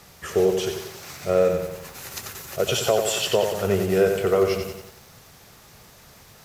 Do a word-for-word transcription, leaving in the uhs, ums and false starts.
forty. Um, it just helps stop any uh, corrosion.